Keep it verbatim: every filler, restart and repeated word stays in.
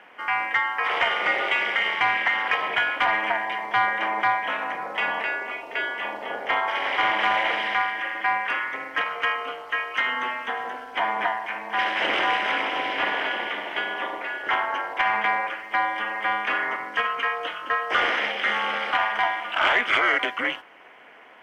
I've heard a great